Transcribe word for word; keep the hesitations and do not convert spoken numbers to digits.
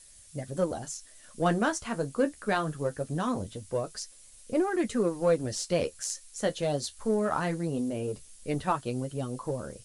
Nevertheless, one must have a good groundwork of knowledge of books in order to avoid mistakes, such as poor Irene made in talking with young Corey.